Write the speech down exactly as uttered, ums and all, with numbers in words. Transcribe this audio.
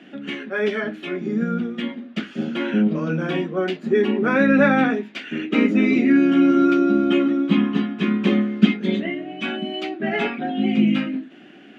I had for you. All I want in my life is you.